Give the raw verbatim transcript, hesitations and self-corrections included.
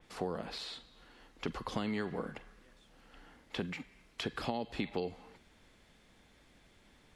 for us to proclaim your word, to to call people